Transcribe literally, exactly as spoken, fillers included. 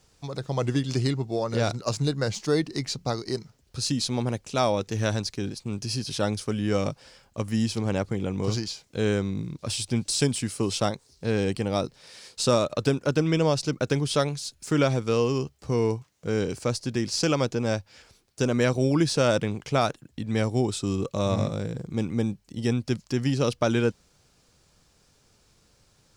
Der kommer det virkelig det hele på bordene, ja. Og sådan lidt mere straight, ikke så pakket ind. Præcis, som om han er klar over, at det her, han skal sådan, det sidste chance for lige at, at vise, hvem han er på en eller anden måde. Præcis. Øhm, og jeg synes, det er en sindssygt fed sang, øh, generelt. Så, og, den, og den minder mig også lidt, at den kunne sagtens, føler jeg, have været på øh, første del. Selvom at den er, den er mere rolig, så er den klart i et mere råside. Og, mm. øh, men, men igen, det, det viser også bare lidt, at